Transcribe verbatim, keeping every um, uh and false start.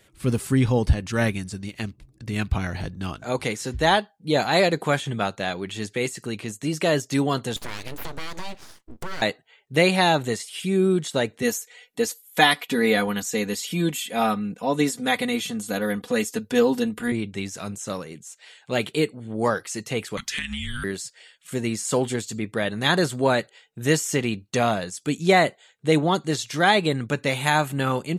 for the Freehold had dragons and the Emp- the Empire had none. Okay, so that, yeah, I had a question about that, which is basically because these guys do want this dragon so badly, but they have this huge, like this this factory, I want to say, this huge, um, all these machinations that are in place to build and breed these Unsullieds. Like, it works. It takes, what, ten years for these soldiers to be bred, and that is what this city does. But yet, they want this dragon, but they have no